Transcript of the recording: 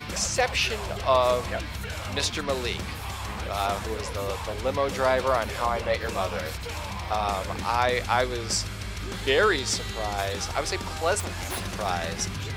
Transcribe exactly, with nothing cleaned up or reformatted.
exception of yep. Mister Malik, uh, who was the, the limo driver on How I Met Your Mother. Um, I, I was very surprised, I would say pleasantly surprised,